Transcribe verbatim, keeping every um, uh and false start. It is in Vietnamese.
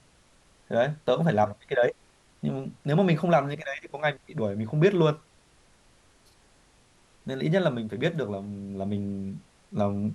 Thế đấy tớ cũng phải làm cái đấy, nhưng nếu mà mình không làm những cái đấy thì có ngày mình bị đuổi mình không biết luôn. Nên là ít nhất là mình phải biết được là là mình là